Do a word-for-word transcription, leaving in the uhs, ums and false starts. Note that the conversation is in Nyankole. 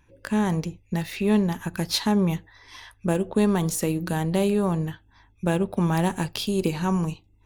kandi na Fiona akakihamya barikwemanyisa Uganda yoona barikumara akiire hamwe